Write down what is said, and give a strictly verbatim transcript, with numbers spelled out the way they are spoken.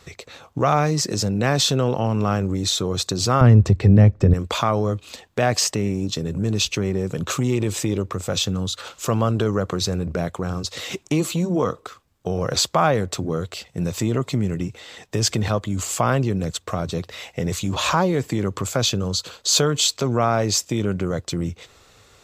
Rise is a national online resource designed to connect and empower backstage and administrative and creative theater professionals from underrepresented backgrounds. If you work or aspire to work in the theater community, this can help you find your next project. And if you hire theater professionals, search the Rise Theater Directory.